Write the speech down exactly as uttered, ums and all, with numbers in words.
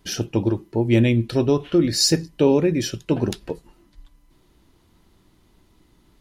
Nel sottogruppo viene introdotto il settore di sottogruppo.